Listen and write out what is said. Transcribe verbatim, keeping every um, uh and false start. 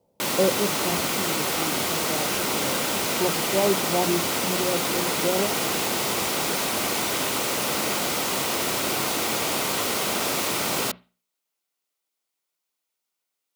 Esse conselho, pela feita, várias mulheres dela,